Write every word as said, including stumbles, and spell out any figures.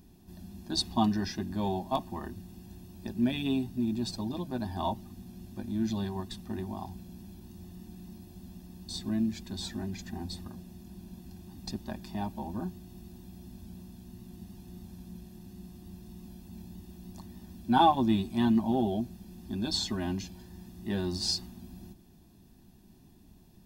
This plunger should go upward. It may need just a little bit of help, but usually it works pretty well. Syringe to syringe transfer. Tip that cap over. Now the N O in this syringe is